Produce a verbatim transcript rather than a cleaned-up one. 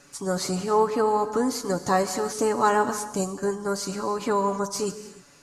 値の指標表を分子の対称性を表す点群の指標表を用い